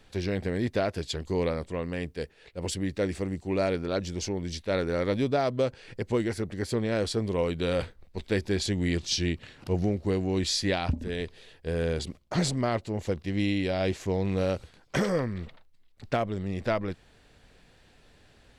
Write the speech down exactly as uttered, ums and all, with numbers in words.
Atteggiamento meditate, c'è ancora naturalmente la possibilità di farvi cullare dell'agido suono digitale della Radio D A B, e poi grazie alle applicazioni iOS e Android potete seguirci ovunque voi siate, eh, smartphone, Fire T V, iPhone, tablet, mini tablet.